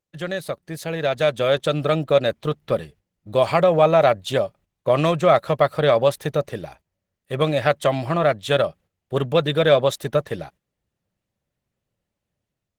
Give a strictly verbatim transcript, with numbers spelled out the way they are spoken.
ଜଣେ ଶକ୍ତିଶାଳୀ ରାଜା ଜୟଚନ୍ଦ୍ରଙ୍କ ନେତୃତ୍ୱରେ ଗହାଡୱାଲା ରାଜ୍ୟ କନୌଜ ଆଖପାଖରେ ଅବସ୍ଥିତ ଥିଲା ଏବଂ ଏହା ଚହ୍ମଣ ରାଜ୍ୟର ପୂର୍ବ ଦିଗରେ ଅବସ୍ଥିତ ଥିଲା ।